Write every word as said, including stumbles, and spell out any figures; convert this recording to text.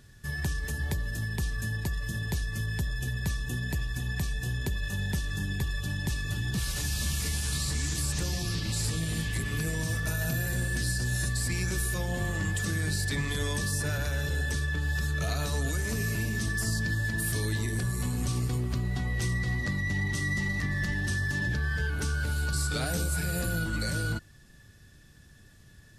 In your side, I'll wait for you. Sleight of hand and